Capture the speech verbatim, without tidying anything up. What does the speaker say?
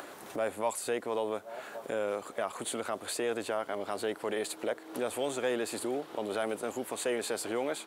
Wij verwachten zeker wel dat we uh, ja, goed zullen gaan presteren dit jaar en we gaan zeker voor de eerste plek. Ja, dat is voor ons een realistisch doel, want we zijn met een groep van zevenenzestig jongens.